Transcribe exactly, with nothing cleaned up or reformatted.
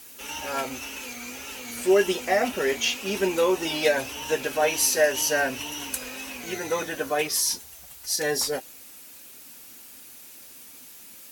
um, for the amperage, even though the uh, the device says um, even though the device says uh,